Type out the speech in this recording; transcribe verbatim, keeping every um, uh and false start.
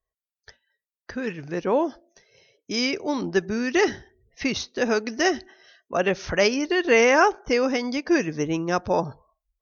Kurverå. I ondeburet, første høgde, var det flere rea til å henge kurveringa på.